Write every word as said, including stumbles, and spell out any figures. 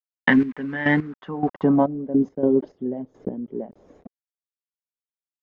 And the men talked among themselves less and less.